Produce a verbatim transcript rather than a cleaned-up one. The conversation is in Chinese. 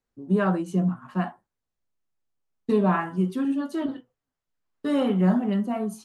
不必要的一些麻烦，对吧？也就是说这对，人和人在一起